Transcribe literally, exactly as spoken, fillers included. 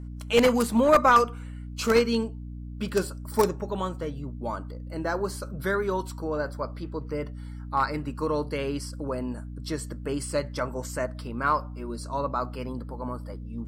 And it was more about trading because for the Pokemons that you wanted. And that was very old school. That's what people did uh, in the good old days when just the base set, jungle set came out. It was all about getting the Pokemons that you